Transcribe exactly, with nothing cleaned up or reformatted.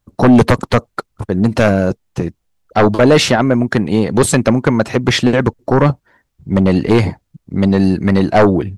كل طاقتك في ان انت ت... او بلاش يا عم، ممكن ايه، بص انت ممكن ما تحبش لعب الكوره من الايه، من ال... من الاول،